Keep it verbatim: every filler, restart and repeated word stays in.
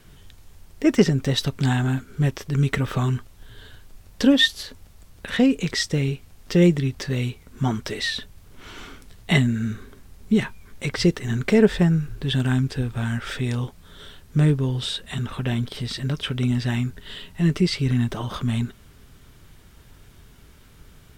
Dit is een testopname met de microfoon Trust G X T tweehonderdtweeëndertig Mantis. En ja, ik zit in een caravan, dus een ruimte waar veel meubels en gordijntjes en dat soort dingen zijn. En het is hier in het algemeen